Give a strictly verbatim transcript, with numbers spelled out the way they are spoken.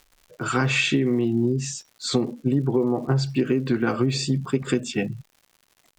Rachéménis sont librement inspirés de la Russie pré-chrétienne.